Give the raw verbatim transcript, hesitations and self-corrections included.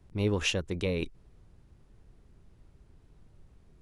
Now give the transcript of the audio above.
Mabel shut the gate.